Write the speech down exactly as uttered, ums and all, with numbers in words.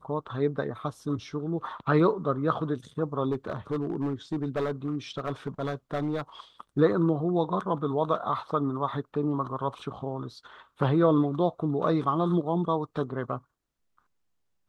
العلاقات، هيبدأ يحسن شغله، هيقدر ياخد الخبرة اللي تأهله إنه يسيب البلد دي ويشتغل في بلد تانية، لأنه هو جرب الوضع أحسن من واحد تاني ما جربش خالص. فهي الموضوع كله قايم على المغامرة والتجربة.